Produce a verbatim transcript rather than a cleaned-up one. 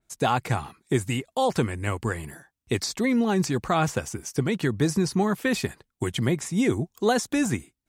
dot com is the ultimate no-brainer. It streamlines your processes to make your business more efficient, which makes you less busy.